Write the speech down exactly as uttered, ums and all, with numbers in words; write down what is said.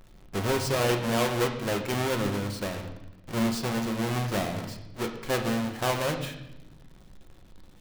The hillside now looked like any other hillside, innocent as a woman's eyes, yet covering how much?